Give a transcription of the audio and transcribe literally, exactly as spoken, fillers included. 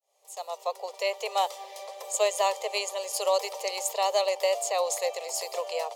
Na fakultetima svoje zahteve izneli su roditelji stradale dece, a usledili su i drugi apeli.